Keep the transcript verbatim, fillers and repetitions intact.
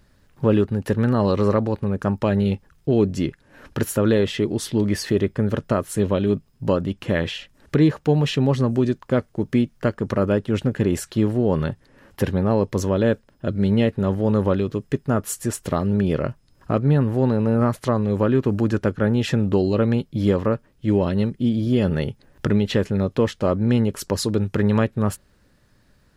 Валютный терминал, разработанный компанией Oddi, представляющей услуги в сфере конвертации валют Body Cash. При их помощи можно будет как купить, так и продать южнокорейские воны. Терминалы позволяют обменять на воны валюту пятнадцати стран мира. Обмен воны на иностранную валюту будет ограничен долларами, евро, юанем и иеной. Примечательно то, что обменник способен принимать на